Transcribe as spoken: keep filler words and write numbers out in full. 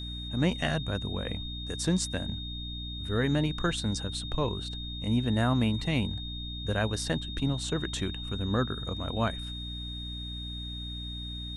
I may add, by the way, that since then, very many persons have supposed, and even now maintain, that I was sent to penal servitude for the murder of my wife.